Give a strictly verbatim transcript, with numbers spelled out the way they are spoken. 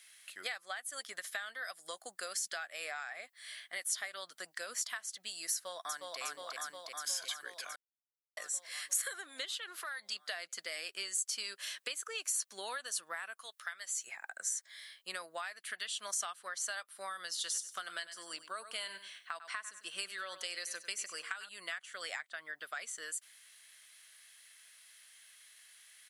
Cute. Yeah, Vlad Siliki, the founder of local ghost dot A I, and it's titled "The Ghost Has to Be Useful on Day One." So the mission for our deep dive today is to basically explore this radical premise he has. You know, why the traditional software setup form is just, just fundamentally broken, how passive behavioral data, so basically how you naturally act on your devices,